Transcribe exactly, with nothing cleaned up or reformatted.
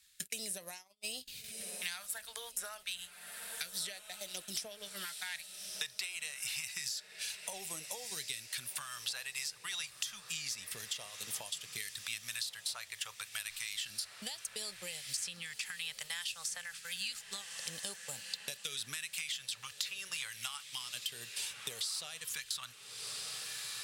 the things around me. You know, I was like a little zombie. I was drugged. I had no control over my body. The data is over and over again confirms that it is really too easy for a child in foster care to be administered psychotropic medications. That's Bill Grimm, senior attorney at the National Center for Youth Law in Oakland. That those medications routinely are not monitored. There are side effects on